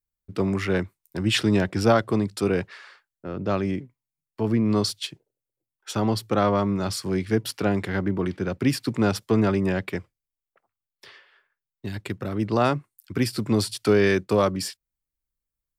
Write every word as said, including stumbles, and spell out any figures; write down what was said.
tomu, že vyšli nejaké zákony, ktoré dali povinnosť samosprávam na svojich web stránkach, aby boli teda prístupné a spĺňali nejaké, nejaké pravidlá. Prístupnosť to je to, aby si